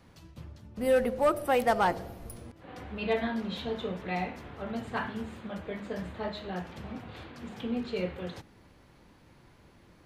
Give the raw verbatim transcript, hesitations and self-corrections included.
Bureau report Faridabad. मेरा नाम निशा चोपड़ा है और मैं साइंस समर्पण संस्था चलाती हूँ, इसकी मैं चेयरपर्सन।